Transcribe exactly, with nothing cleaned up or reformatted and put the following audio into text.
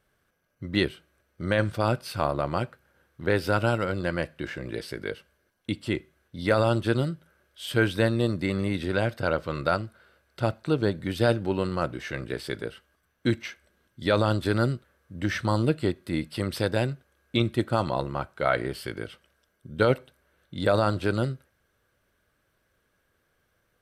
bir. Menfaat sağlamak ve zarar önlemek düşüncesidir. iki. Yalancının, sözlerinin dinleyiciler tarafından tatlı ve güzel bulunma düşüncesidir. üç. Yalancının, düşmanlık ettiği kimseden intikam almak gayesidir. dört. Yalancının,